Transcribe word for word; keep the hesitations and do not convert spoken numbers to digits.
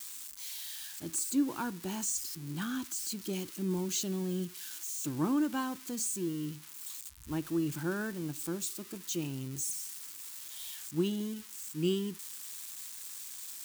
Let's do our best not to get emotionally thrown about the sea, like we've heard in the first book of James. We need